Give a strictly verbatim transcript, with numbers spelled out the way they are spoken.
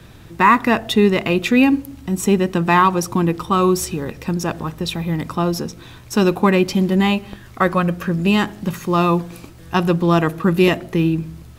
Back up to the atrium and see that the valve is going to close here. It comes up like this right here and it closes. So the chordae tendineae are going to prevent the flow of the blood or prevent the